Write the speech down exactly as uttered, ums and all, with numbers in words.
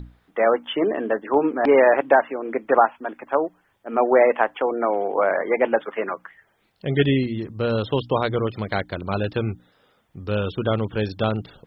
ጉዳዮችን እንደዚሁም የህዳሴውን ግድብ አስመልክተው መወያየታቸውን ነው የገለጹት። ሄኖክ እንግዲህ በሶስቱ ሀገሮች መካከል ማለትም በሱዳኑ ፕሬዝዳንት